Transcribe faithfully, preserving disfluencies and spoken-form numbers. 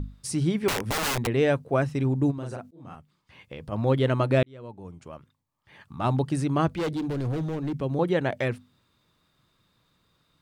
Si hivyo vinaendelea kuathiri huduma za umma e, pamoja na magari ya wagonjwa. Maambukizi mapya jimboni humo ni pamoja na elfu